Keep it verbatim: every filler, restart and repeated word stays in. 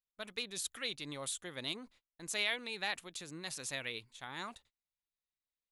But be discreet in your scrivening, and say only that which is necessary, child.